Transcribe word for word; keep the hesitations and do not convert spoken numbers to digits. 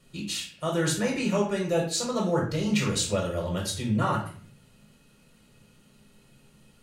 each. Others may be hoping that some of the more dangerous weather elements do not